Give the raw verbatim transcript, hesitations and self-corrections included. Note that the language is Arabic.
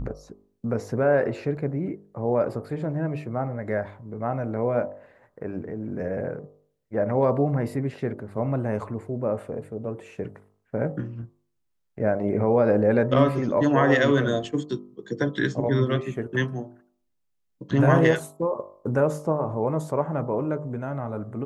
بس بس بقى الشركة دي، هو سكسيشن هنا مش بمعنى نجاح، بمعنى اللي هو ال ال يعني هو ابوهم هيسيب الشركة، فهم اللي هيخلفوه بقى في, في إدارة الشركة، فاهم؟ مم. يعني هو العيلة دي اه ده في الأب، تقييمه هو عالي اللي قوي، انا كان، شفت كتبت اسمه هو كده مدير دلوقتي، الشركة. تقييمه تقييمه ده عالي يا قوي. اسطى ده يا اسطى هو انا الصراحة انا بقول لك بناء على البلوت